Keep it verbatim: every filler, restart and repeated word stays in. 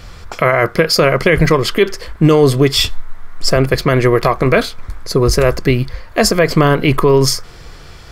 our, play, sorry, our player controller script knows which sound effects manager we're talking about. So we'll set that to be S F X man equals